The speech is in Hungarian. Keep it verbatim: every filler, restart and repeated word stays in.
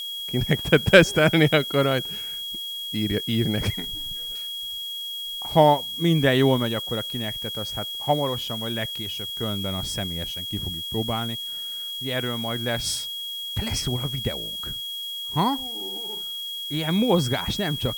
Kinek te tesztelni akar rajt, írja, ír nekünk. Ha minden jól megy, akkor a Kinectet azt hát hamarosan vagy legkésőbb Kölnben azt személyesen ki fogjuk próbálni. Ugye erről majd lesz, de lesz róla videónk. Ha? Ilyen mozgás, nem csak